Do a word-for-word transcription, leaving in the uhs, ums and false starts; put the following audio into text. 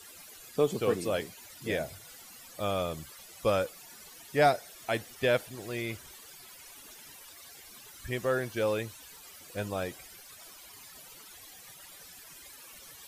Those are so pretty it's like, easy. yeah. yeah. Um, but yeah, I definitely peanut butter and jelly, and like